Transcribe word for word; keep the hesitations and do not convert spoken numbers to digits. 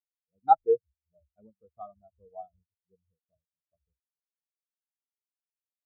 Like, not this, but I went for a shot on that for a while. And it just didn't hit, so I